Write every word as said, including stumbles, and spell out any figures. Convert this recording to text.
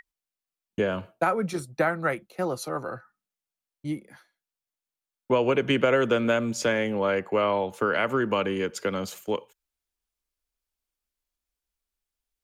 Yeah. That would just downright kill a server. You... Well, would it be better than them saying, like, well, for everybody, it's going to flip?